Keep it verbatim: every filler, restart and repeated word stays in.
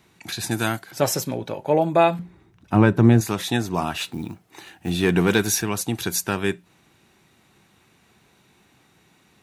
Přesně tak. Zase jsme u toho Kolomba. Ale tam je vlastně zvláštní, že dovedete si vlastně představit